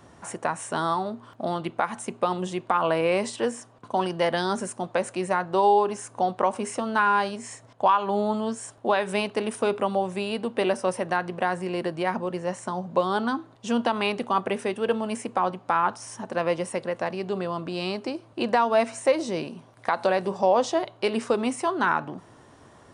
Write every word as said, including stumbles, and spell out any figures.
Capacitação, onde participamos de palestras com lideranças, com pesquisadores, com profissionais, com alunos. O evento ele foi promovido pela Sociedade Brasileira de Arborização Urbana, juntamente com a Prefeitura Municipal de Patos, através da Secretaria do Meio Ambiente e da U F C G. Catolé do Rocha ele foi mencionado